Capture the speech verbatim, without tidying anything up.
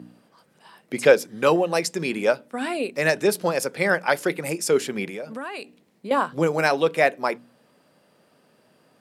Because no one likes the media. Right. And at this point, as a parent, I freaking hate social media. Right. Yeah. When when I look at my